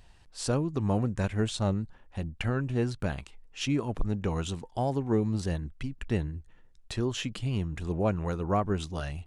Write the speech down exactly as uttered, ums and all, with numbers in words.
So the moment that her son had turned his back, she opened the doors of all the rooms and peeped in, till she came to the one where the robbers lay.